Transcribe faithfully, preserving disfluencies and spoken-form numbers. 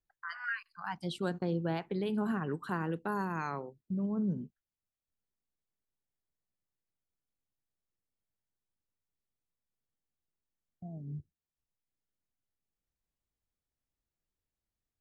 เขาอาจจะชวนไปแวะไปเล่นเขาหาลูกค้าหรือเปล่านุ่นอืม